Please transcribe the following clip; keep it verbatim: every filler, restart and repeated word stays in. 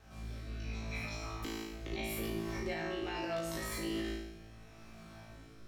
Let's see. Gotta meet my goals to sleep.